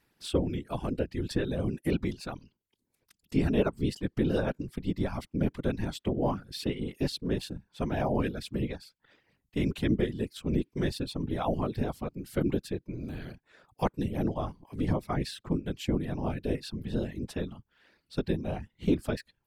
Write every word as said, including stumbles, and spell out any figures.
Sony og Honda, de vil til at lave en elbil sammen. De har netop vist lidt billeder af den, fordi de har haft den med på den her store C E S-messe, som er over i Las Vegas. Det er en kæmpe elektronikmesse, som bliver afholdt her fra den femte til den ottende januar, og vi har faktisk kun den syvende januar i dag, som vi sidder og indtaler. Så den er helt frisk